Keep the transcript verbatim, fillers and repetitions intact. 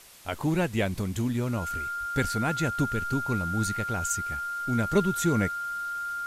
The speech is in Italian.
A cura di Anton Giulio Onofri. Personaggi a tu per tu con la musica classica. Una produzione